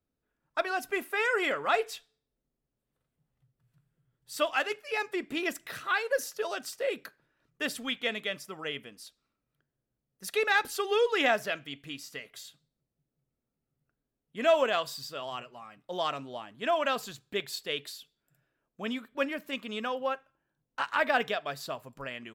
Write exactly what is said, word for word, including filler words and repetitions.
I mean, let's be fair here, right? So I think the M V P is kind of still at stake this weekend against the Ravens. This game absolutely has M V P stakes. You know what else is a lot at line? A lot on the line. You know what else is big stakes? When you when you're thinking, you know what? I, I got to get myself a brand new